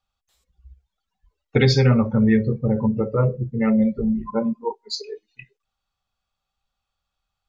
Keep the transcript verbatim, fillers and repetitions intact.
Tres eran los candidatos para contratar y finalmente un británico es el elegido.